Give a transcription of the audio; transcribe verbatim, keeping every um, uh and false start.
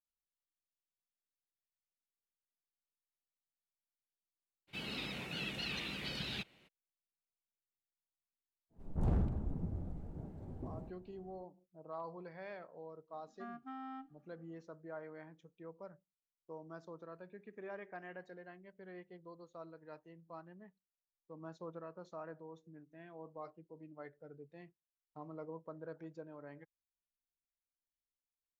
हाँ, क्योंकि वो राहुल है और कासिम, मतलब ये सब भी आए हुए हैं छुट्टियों पर। तो मैं सोच रहा था, क्योंकि फिर यार ये कनाडा चले जाएंगे, फिर एक एक दो दो साल लग जाते हैं इनको आने में। तो मैं सोच रहा था सारे दोस्त मिलते हैं और बाकी को भी इनवाइट कर देते हैं। हम लगभग पंद्रह बीस जने हो रहेंगे।